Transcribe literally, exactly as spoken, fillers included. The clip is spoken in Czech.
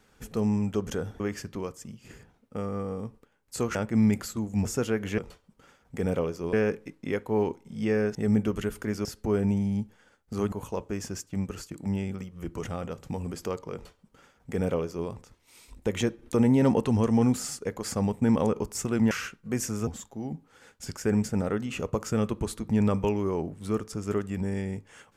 v tom dobře v takových situacích. Což v nějakém mixu se řekl, že generalizuje. Jako je, je mi dobře v krizi spojený s hodně chlapy se s tím prostě umějí líp vypořádat. Mohli bys to takhle generalizovat. Takže to není jenom o tom hormonu jako samotným, ale o celém bys z mozku, se kterým se narodíš a pak se na to postupně nabalujou vzorce z rodiny,